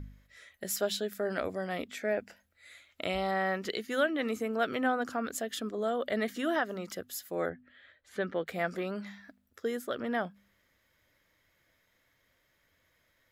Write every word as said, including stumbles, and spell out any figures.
especially for an overnight trip. And if you learned anything, let me know in the comment section below. And if you have any tips for simple camping, please let me know.